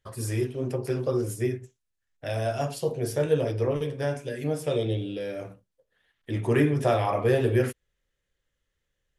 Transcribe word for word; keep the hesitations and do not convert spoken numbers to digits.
ضغط زيت وانت بتضغط الزيت. آه، ابسط مثال للهيدروليك ده هتلاقيه مثلا ال- الكوريك بتاع العربيه اللي بيرفع